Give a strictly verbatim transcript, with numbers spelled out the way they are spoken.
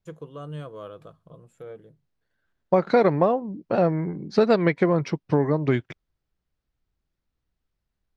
kullanıyor bu arada. Onu söyleyeyim. Bakarım ama ben zaten Mac'e ben çok program da